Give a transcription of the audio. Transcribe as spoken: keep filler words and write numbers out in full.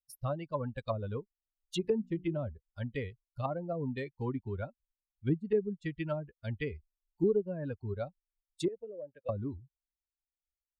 స్థానిక వంటకాలలో చికెన్ చెట్టినాడ్ అంటే కారంగా ఉండే కోడి కూర, వెజిటేబుల్ చెట్టినాడ్ అంటే కూరగాయల కూర, చేపల వంటకాలు